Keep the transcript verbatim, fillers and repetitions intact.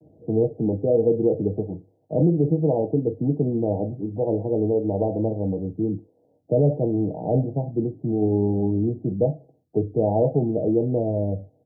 في نفس المنطقه لغايه دلوقتي بشوفهم. انا مش بشوفهم على طول، بس ممكن ما عديش اسبوع ولا حاجه اللي نقعد مع بعض مره مرتين. فانا كان عندي صاحبي اللي اسمه يوسف ده، كنت اعرفه من ايام